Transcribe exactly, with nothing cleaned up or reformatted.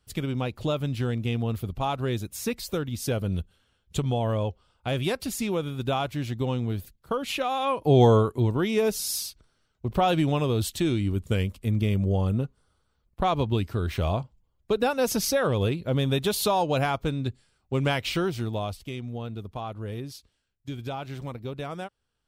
It's going to be Mike Clevenger in game one for the Padres at six thirty-seven tomorrow. I have yet to see whether the Dodgers are going with Kershaw or Urias. Would probably be one of those two, you would think, in game one. Probably Kershaw, but not necessarily. I mean, they just saw what happened when Max Scherzer lost game one to the Padres. Do the Dodgers want to go down there?